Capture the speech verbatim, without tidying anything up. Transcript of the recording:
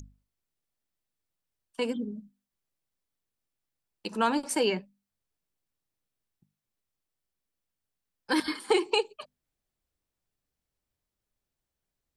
Economics सही है।